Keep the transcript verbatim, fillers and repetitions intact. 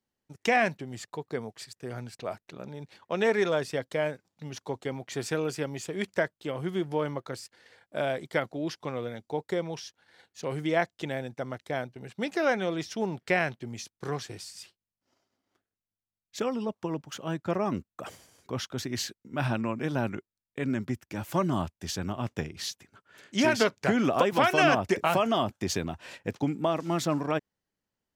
kääntymiskokemuksista Johannes Lahtela, niin on erilaisia kääntymiskokemuksia, sellaisia, missä yhtäkkiä on hyvin voimakas ää, ikään kuin uskonnollinen kokemus. Se on hyvin äkkinäinen tämä kääntymys. Minkälainen oli sun kääntymisprosessi? Se oli loppujen lopuksi aika rankka, koska siis mähän olen elänyt ennen pitkää fanaattisena ateistina. Ihan siis, totta. Kyllä, aivan Fanaatti- fanaatti, fanaattisena. Et kun mä, mä oon saanut ra-